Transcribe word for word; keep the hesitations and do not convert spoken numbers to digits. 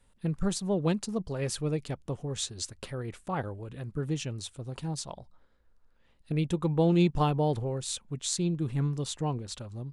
and Percival went to the place where they kept the horses that carried firewood and provisions for the castle. And he took a bony piebald horse, which seemed to him the strongest of them,